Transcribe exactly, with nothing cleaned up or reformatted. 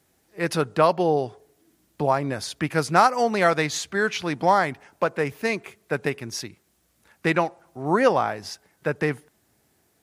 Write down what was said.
it's a double blindness, because not only are they spiritually blind, but they think that they can see. They don't realize that they've